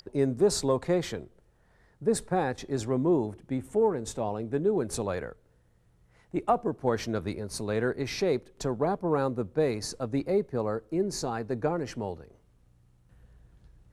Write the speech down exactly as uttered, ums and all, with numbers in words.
in this location. This patch is removed before installing the new insulator. The upper portion of the insulator is shaped to wrap around the base of the A-pillar inside the garnish molding.